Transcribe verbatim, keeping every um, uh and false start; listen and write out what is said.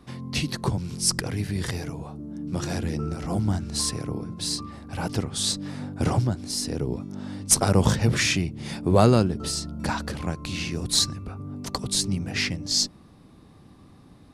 თითქოს მწკრივი ღეროა მღერენ რომანსეროებს რა დროს რომანსეროა წყარო ხევში ვალალებს გაქრა გიჟი ოცნება ვკოცნი მე შენს